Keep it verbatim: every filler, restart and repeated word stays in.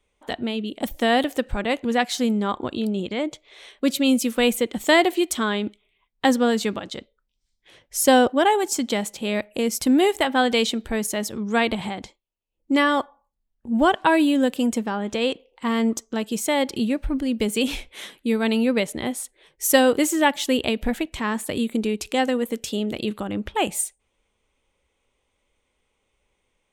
that maybe a third of the product was actually not what you needed, which means you've wasted a third of your time as well as your budget. So what I would suggest here is to move that validation process right ahead. Now, what are you looking to validate? And like you said, you're probably busy, you're running your business. So this is actually a perfect task that you can do together with the team that you've got in place.